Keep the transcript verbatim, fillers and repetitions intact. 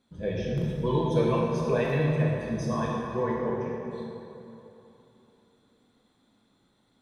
Presentations will also not display any text inside drawing objects.